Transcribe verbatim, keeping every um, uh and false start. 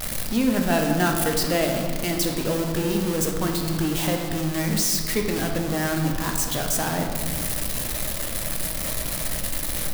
You have had enough for today, answered the old bee who was appointed to be head bee nurse, creeping up and down the passage outside.